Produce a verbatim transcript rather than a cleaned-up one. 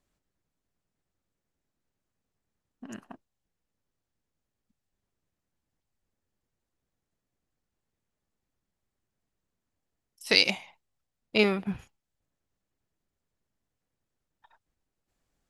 Sí. Y